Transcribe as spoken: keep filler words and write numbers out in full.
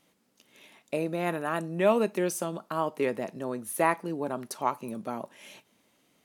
Amen. And I know that there's some out there that know exactly what I'm talking about.